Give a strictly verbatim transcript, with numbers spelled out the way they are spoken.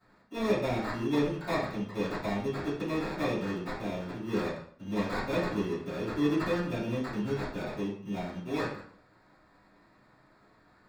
In advance, he lives in constant correspondence with the most celebrated scholars of Europe, and more especially with those who have attained eminence in his special line of work.